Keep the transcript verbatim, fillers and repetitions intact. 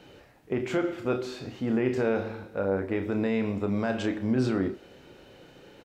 A trip that he later uh, gave the name The Magic Misery.